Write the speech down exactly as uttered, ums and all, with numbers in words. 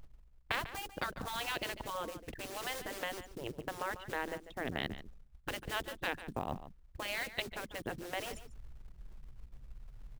Athletes are calling out inequalities between women's and men's teams with the March Madness tournament. But it's not just basketball. Players and coaches of many